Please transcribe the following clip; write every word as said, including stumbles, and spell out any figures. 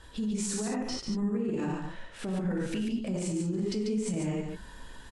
He swept Maria from her feet as he lifted his head.